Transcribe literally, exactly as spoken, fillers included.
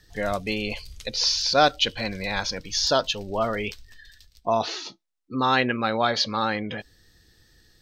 Girl B. It's such a pain in the ass, and it'd be such a worry off mine and my wife's mind.